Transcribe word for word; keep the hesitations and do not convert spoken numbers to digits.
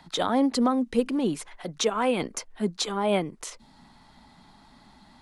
A giant among pygmies. A giant. A giant.